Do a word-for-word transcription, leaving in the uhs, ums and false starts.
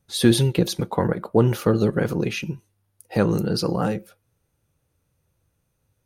Susan gives McCormick one further revelation: Helen is alive.